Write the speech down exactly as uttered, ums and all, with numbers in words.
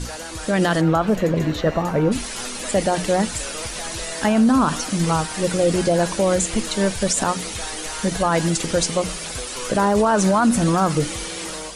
"You're not in love with her ladyship, are you?" said Doctor X. "I am not in love with Lady Delacour's picture of herself," replied Mister Percival, "but I was once in love with